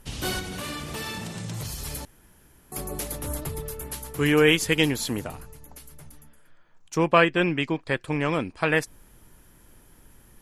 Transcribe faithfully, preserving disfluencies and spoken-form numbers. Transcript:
브이오에이 세계뉴스입니다. 조 바이든 미국 대통령은 팔레스